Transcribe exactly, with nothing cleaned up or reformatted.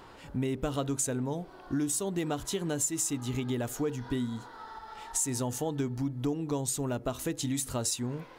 Mais paradoxalement, le sang des martyrs n'a cessé d'irriguer la foi du pays. Ces enfants de Budong en sont la parfaite illustration,